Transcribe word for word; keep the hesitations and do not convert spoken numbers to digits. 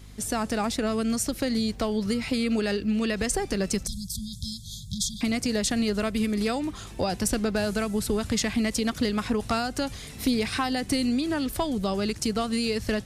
الساعة العاشرة والنصف لتوضيح الملابسات التي اضطرت الشاحنات إلى شن إضرابهم اليوم. وتسبب إضراب سواق شاحنة نقل المحروقات في حالة من الفوضى والاكتظاظ إثر